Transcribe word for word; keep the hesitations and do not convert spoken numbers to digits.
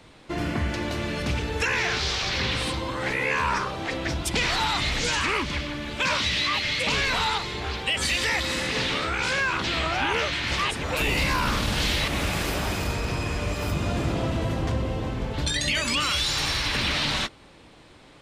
This is it! You're mine!